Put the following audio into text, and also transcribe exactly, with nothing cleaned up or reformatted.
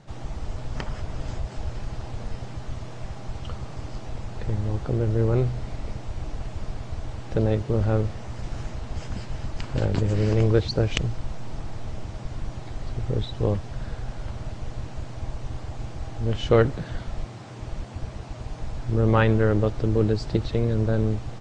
Okay, welcome everyone. Tonight we'll have uh, be having an English session. So first we'll have a short reminder about the Buddha's teaching, and then